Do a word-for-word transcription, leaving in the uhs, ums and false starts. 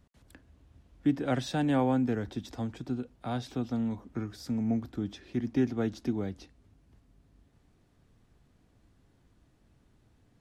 Бид Аршааны овоон дээр очиж томчуудад аашлуулан өргөсөн мөнгө түүж хэрдээл баяждаг байж.